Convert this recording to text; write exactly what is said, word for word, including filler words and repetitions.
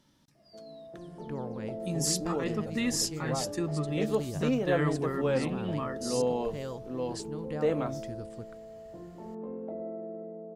doorway. In spite of this, I still believe that there were many marks. Los, los temas